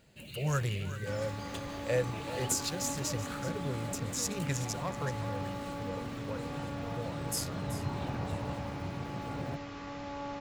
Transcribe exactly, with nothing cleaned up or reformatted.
forty, man. And it's just this incredibly intense scene because he's offering him, you know, what he wants.